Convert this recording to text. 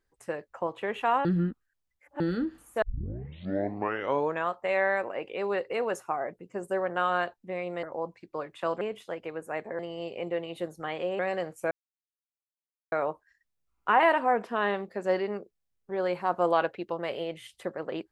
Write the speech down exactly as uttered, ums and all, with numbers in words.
to culture shock. Mm-hmm. So on my own out there, like it was it was hard because there were not very many old people or children age. Like it was either any Indonesians my age, and so so I had a hard time because I didn't really have a lot of people my age to relate